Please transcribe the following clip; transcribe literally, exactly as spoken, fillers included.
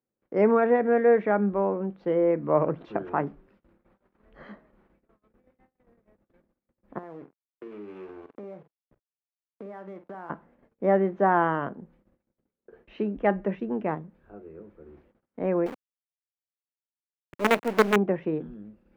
Et moi j'aime le jambon, c'est bon, ça faille. Ah oui. Et, e adesso, e adesso cinquantacinque anni. Eh oui. Non è che ti mento sì.